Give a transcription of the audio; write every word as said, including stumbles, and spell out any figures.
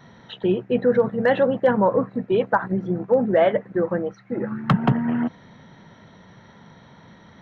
Chetet est aujourd'hui majoritairement occupé par l'usine Bonduelle de Renescure.